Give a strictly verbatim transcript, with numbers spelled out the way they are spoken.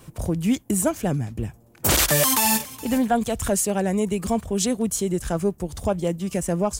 produits inflammables. Et deux mille vingt-quatre sera l'année des grands projets routiers, des travaux pour trois viaducs, à savoir